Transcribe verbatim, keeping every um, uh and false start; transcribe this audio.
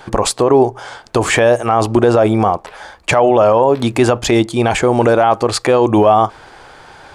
prostoru. To vše nás bude zajímat. Čau Leo, díky za přijetí našeho moderátorského dua.